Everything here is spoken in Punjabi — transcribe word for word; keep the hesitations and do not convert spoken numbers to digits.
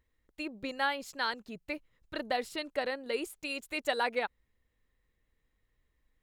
ਵਿਅਕਤੀ ਬਿਨਾਂ ਇਸ਼ਨਾਨ ਕੀਤੇ ਪ੍ਰਦਰਸ਼ਨ ਕਰਨ ਲਈ ਸਟੇਜ 'ਤੇ ਚੱਲਾ ਗਿਆ।